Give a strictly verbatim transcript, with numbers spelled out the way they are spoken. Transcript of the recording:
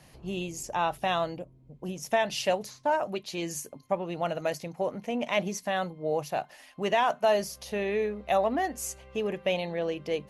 He's uh, found he's found shelter, which is probably one of the most important things, and he's found water. Without those two elements, he would have been in really deep